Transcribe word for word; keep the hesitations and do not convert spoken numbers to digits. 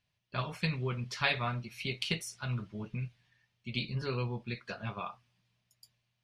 Daraufhin wurden Taiwan die vier Kits angeboten, die die Inselrepublik dann erwarb.